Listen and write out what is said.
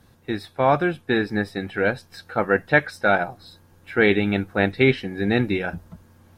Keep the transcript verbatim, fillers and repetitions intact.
His father's business interests covered textiles, trading and plantations in India.